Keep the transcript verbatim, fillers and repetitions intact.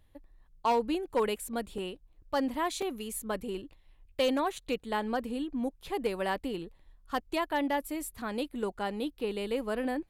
Aubin कोडेक्समध्ये पंधराशे वीस मधील टेनॉश्टिट्लानमधील मुख्य देवळातील हत्याकांडाचे स्थानिक लोकांनी केलेले वर्णन